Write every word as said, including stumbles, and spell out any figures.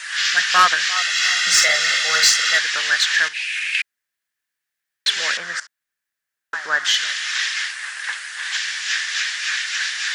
My father, he said in a voice that nevertheless trembled, was more innocent than bloodshed.